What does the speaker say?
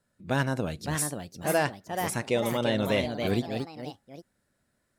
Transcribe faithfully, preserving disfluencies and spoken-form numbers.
バーなどは行きます。ただお酒を飲まないのでより